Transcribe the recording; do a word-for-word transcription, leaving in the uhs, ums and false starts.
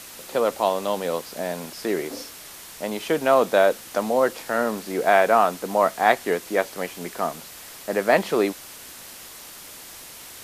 Taylor polynomials and series. And you should know that the more terms you add on, the more accurate the estimation becomes. And eventually,